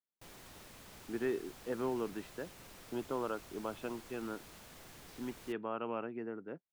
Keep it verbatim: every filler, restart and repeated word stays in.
Biri ebe olurdu işte. Simit olarak başlangıç yerine simit diye bağıra bağıra gelirdi.